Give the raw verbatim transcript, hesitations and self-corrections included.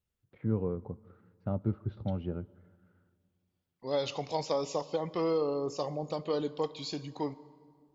pur, euh, quoi. C'est un peu frustrant, je dirais. Ouais, je comprends, ça, ça fait un peu, euh, ça remonte un peu à l'époque, tu sais, du Covid.